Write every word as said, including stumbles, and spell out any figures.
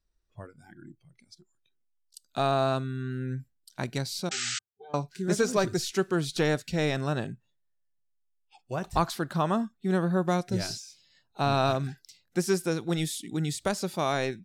part of the Haggerty Podcast Network. Um, I guess so. Well, this is like the strippers J F K and Lenin. What? Oxford comma? You've never heard about this? Yes. Um, this is the when you when you specify